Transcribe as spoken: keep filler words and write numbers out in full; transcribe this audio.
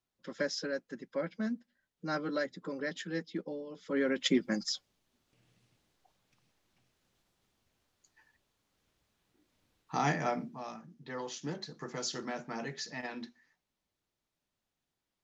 professor at the department, and I would like to congratulate you all for your achievements. Hi, I'm uh, Daryl Schmidt, a professor of mathematics, and